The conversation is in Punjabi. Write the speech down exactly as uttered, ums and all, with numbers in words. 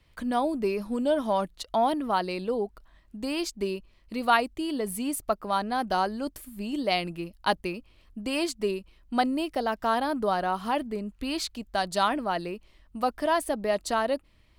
ਲਖਨਊ ਦੇ ਹੁਨਰ ਹਾਟ 'ਚ ਆਉਣ ਵਾਲੇ ਲੋਕ ਦੇਸ਼ ਦੇ ਰਵਾਇਤੀ ਲਜ਼ੀਜ਼ ਪਕਵਾਨਾਂ ਦਾ ਲੁਤਫ ਵੀ ਲੈਣਗੇ ਅਤੇ ਦੇਸ਼ ਦੇ ਮੰਨੇ ਕਲਾਕਾਰਾਂ ਦੁਆਰਾ ਹਰ ਦਿਨ ਪੇਸ਼ ਕੀਤਾ ਜਾਣ ਵਾਲੇ ਵੱਖਰਾ ਸਭਿਆਚਾਰਕ